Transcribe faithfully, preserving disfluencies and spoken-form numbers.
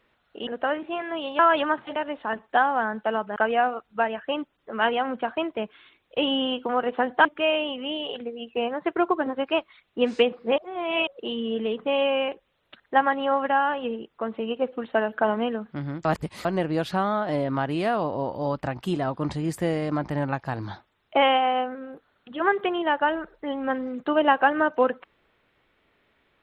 Y lo estaba diciendo y ella, yo más que la resaltaba ante los que había varias gente, había mucha gente. Y como resalté y vi, y le dije, no se preocupe, no sé qué. Y empecé y le hice la maniobra y conseguí que expulsara el caramelo. Uh-huh. ¿Estabas nerviosa, eh, María, o, o, o tranquila, o conseguiste mantener la calma? Eh, yo mantení la calma, mantuve la calma porque